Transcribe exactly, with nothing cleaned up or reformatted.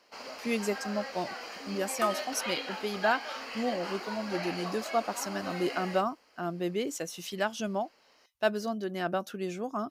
Plus exactement quand combien c'est en France, mais aux Pays-Bas, nous, on recommande de donner deux fois par semaine un bé un bain à un bébé, ça suffit largement. Pas besoin de donner un bain tous les jours, hein.